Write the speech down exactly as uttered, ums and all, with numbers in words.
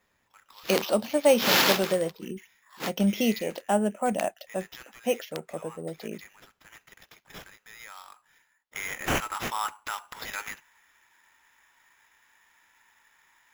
Its observation probabilities are computed as a product of pixel probabilities.